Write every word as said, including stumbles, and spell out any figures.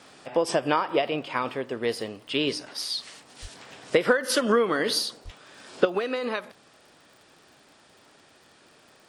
disciples have not yet encountered the risen Jesus. They've heard some rumors. The women have